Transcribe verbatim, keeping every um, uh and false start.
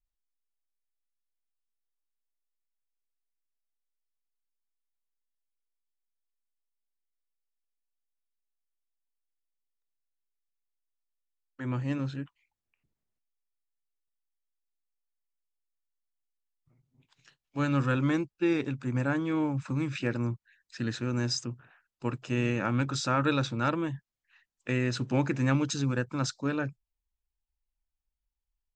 Me imagino, sí. Bueno, realmente el primer año fue un infierno, si le soy honesto, porque a mí me costaba relacionarme. Eh, supongo que tenía mucha seguridad en la escuela.